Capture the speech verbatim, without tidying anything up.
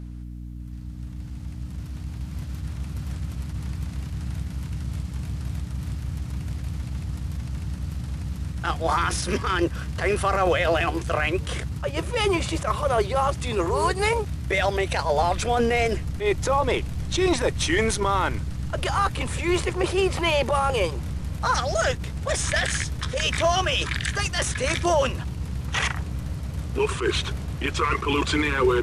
At last, man. Time for a well-earned drink. Are you finished just a hundred yards down the road, man? Better make it a large one, then. Hey, Tommy, change the tunes, man. I get all confused if my head's nae banging. Ah, look! What's this? Hey, Tommy, stick this tape on. No fist. Your time polluting the airway.